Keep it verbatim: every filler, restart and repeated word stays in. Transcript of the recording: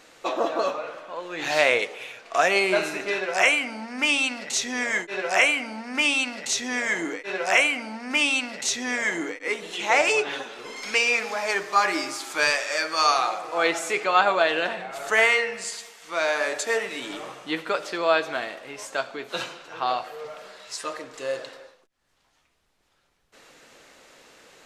Holy hey, I didn't, I didn't mean to. I didn't mean to. I didn't mean to. Okay? Me and Wade are buddies forever. Oh, he's sick eye, Wade. Friends for eternity. You've got two eyes, mate. He's stuck with half. He's fucking dead.